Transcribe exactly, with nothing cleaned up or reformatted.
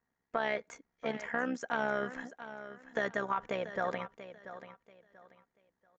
But in terms of the dilapidated building,